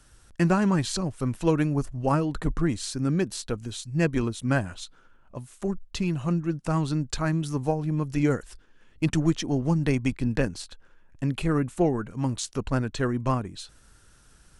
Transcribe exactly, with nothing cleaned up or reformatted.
And I myself am floating with wild caprice in the midst of this nebulous mass of fourteen hundred thousand times the volume of the earth, into which it will one day be condensed and carried forward amongst the planetary bodies.